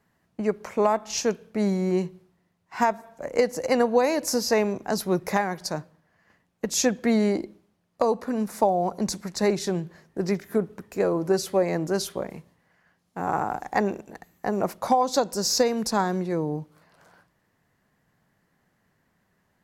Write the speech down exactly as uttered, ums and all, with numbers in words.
your plot should be, have, it's in a way it's the same as with character. It should be open for interpretation, that it could go this way and this way. Uh, and, and of course at the same time you,